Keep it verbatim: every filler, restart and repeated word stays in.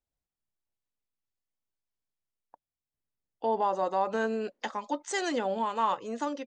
어, 맞아. 나는 약간 꽂히는 영화나 인상 깊,